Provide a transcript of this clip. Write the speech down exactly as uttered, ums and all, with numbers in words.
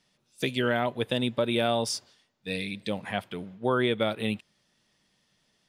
figure out with anybody else. They don't have to worry about any